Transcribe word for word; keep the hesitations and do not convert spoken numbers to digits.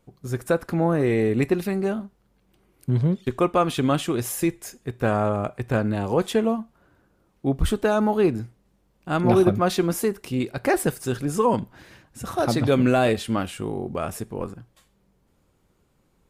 זה קצת כמו ליטל פינגר, שכל פעם שמשהו הסית את הנערות שלו, הוא פשוט היה מוריד. היה מוריד את מה שמסית, כי הכסף צריך לזרום. אז יכול להיות שגם לה יש משהו בסיפור הזה.